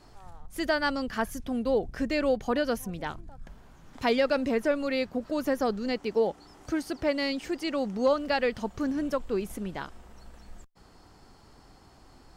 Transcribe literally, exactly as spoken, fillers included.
쓰다 남은 가스통도 그대로 버려졌습니다. 반려견 배설물이 곳곳에서 눈에 띄고 풀숲에는 휴지로 무언가를 덮은 흔적도 있습니다.